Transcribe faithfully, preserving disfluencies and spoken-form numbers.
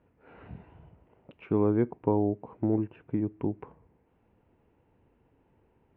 человек паук мультик ютуб